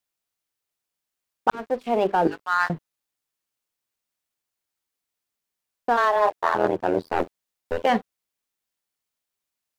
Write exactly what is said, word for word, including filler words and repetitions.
पाँच सौ छह निकाल दो। पाँच, सारा तारा निकालो सब। ठीक है।